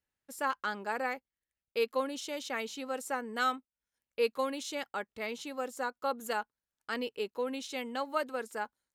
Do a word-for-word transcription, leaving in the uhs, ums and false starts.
वर्सा आंगाराय, एकुणीश्शें शांयशीं वर्सा नाम, एकुणीश्शें अठ्ठ्यायशीं वर्सा कब्जा आनी एकुणीश्शें णव्वद वर्सा